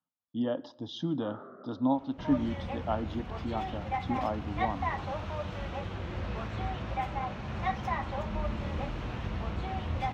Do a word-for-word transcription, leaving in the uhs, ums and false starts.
Yet the Suda does not attribute the Aegyptiaca to either one.